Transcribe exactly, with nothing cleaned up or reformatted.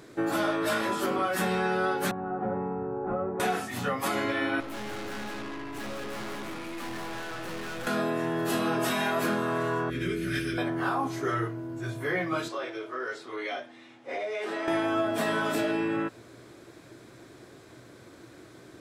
The outro is very much like the verse where we got hey down, down, down.